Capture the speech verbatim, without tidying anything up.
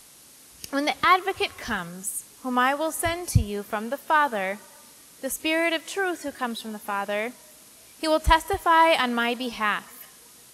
When the Advocate comes, whom I will send to you from the Father, the Spirit of truth who comes from the Father, he will testify on my behalf.